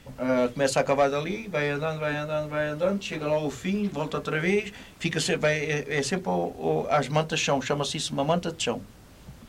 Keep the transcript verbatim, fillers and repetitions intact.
Uh, começa a acabar dali, vai andando, vai andando, vai andando, chega lá ao fim, volta outra vez, fica sempre, vai, é, é sempre ao, ao, às mantas de chão, chama-se isso uma manta de chão.